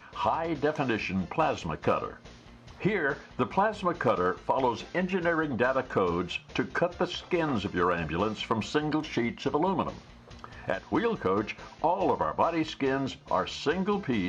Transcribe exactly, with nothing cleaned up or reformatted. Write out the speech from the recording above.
High-definition plasma cutter. Here, the plasma cutter follows engineering data codes to cut the skins of your ambulance from single sheets of aluminum. At Wheel Coach, all of our body skins are single piece